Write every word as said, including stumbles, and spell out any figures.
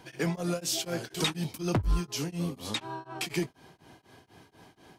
In my last track, don't be pull up in your dreams. Kick it.